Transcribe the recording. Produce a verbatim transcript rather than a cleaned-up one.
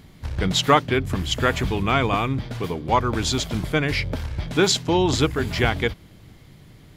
Constructed from stretchable nylon with a water-resistant finish, this full zippered jacket